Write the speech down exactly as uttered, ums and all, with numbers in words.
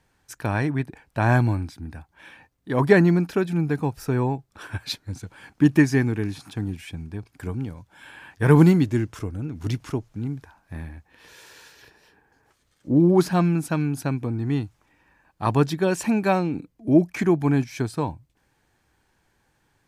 Sky with Diamonds입니다. 여기 아니면 틀어주는 데가 없어요 하시면서 비틀즈의 노래를 신청해 주셨는데요. 그럼요. 여러분이 믿을 프로는 우리 프로뿐입니다. 예. 오삼삼삼 번님이 아버지가 생강 오 킬로그램 보내주셔서